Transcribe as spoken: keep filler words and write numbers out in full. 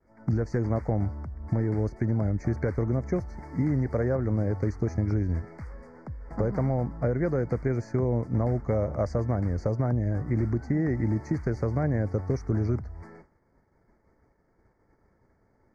Для всех знаком, мы его воспринимаем через пять органов чувств, и непроявленное – это источник жизни. Поэтому аюрведа – это прежде всего наука о сознании. Сознание или бытие, или чистое сознание – это то, что лежит